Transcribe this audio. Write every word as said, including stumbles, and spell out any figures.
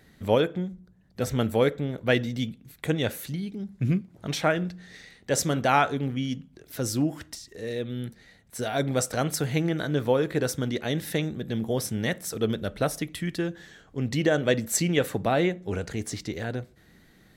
Wolken, dass man Wolken, weil die, die können ja fliegen mhm. anscheinend, dass man da irgendwie versucht, ähm, irgendwas dran zu hängen an eine Wolke, dass man die einfängt mit einem großen Netz oder mit einer Plastiktüte und die dann, weil die ziehen ja vorbei, oder dreht sich die Erde?